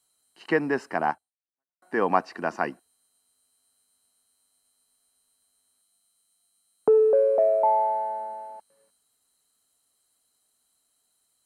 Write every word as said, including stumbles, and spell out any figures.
危険ですから、でお待ちください。